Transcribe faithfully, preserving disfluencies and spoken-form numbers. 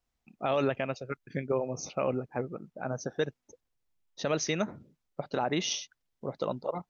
اقول لك انا سافرت فين جوه مصر. هقول لك حبيب قلبي، انا سافرت شمال سيناء، رحت العريش ورحت الأنطرة.